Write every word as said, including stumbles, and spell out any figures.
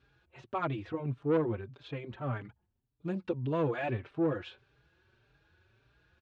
His body, thrown forward at the same time, lent the blow added force.